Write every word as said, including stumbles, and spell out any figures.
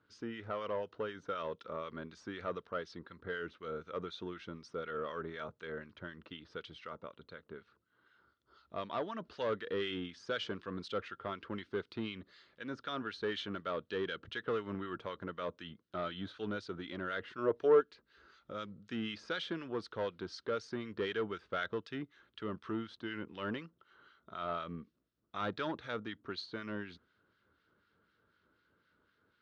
See how it all plays out, um, and to see how the pricing compares with other solutions that are already out there in turnkey, such as Dropout Detective. Um, I want to plug a session from InstructureCon twenty fifteen in this conversation about data, particularly when we were talking about the uh, usefulness of the interaction report. Uh, the session was called Discussing Data with Faculty to Improve Student Learning. Um, I don't have the presenters